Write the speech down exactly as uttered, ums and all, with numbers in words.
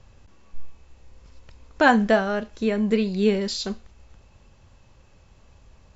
подарки андриеша